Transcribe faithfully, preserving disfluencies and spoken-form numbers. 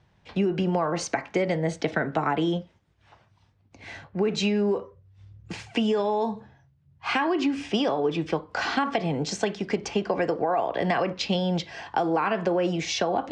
you would be more respected in this different body? Would you feel, how would you feel? Would you feel confident, just like you could take over the world? And that would change a lot of the way you show up